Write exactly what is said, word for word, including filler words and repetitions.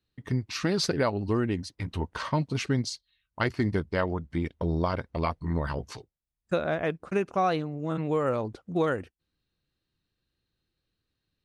we can translate our learnings into accomplishments, I think that that would be a lot, a lot more helpful. So I'd put it probably in one word, word.